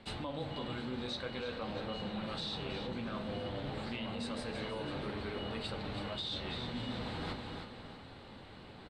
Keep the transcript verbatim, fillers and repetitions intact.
まあ、もっとドリブルで仕掛けられたんだと思いますし、オビナもフリーにさせるようなドリブルもできたと思いますし。